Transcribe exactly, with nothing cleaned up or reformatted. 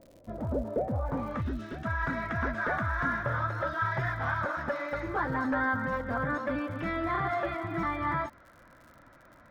बलमा बेदर्दी के